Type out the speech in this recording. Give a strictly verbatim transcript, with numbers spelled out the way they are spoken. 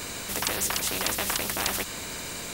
because she knows everything about everything.